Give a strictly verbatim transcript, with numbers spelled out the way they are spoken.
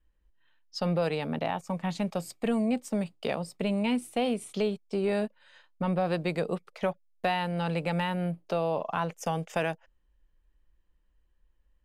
som börjar med det, som kanske inte har sprungit så mycket. Och springa i sig sliter ju. Man behöver bygga upp kroppen och ligament och allt sånt för att